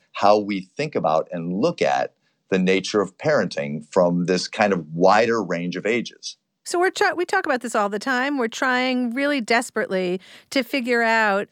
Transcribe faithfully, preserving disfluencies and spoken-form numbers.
how we think about and look at the nature of parenting from this kind of wider range of ages. So we're try- we talk about this all the time. We're trying really desperately to figure out